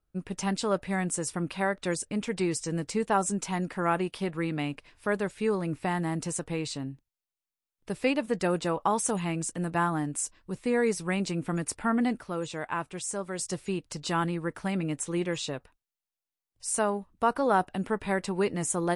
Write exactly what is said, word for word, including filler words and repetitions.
potential appearances from characters introduced in the two thousand ten Karate Kid remake, further fueling fan anticipation. The fate of the dojo also hangs in the balance, with theories ranging from its permanent closure after Silver's defeat to Johnny reclaiming its leadership. So, buckle up and prepare to witness a